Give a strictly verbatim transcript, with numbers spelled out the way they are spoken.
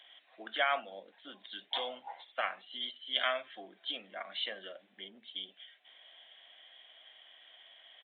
胡家谋，字子忠，陕西西安府泾阳县人，民籍，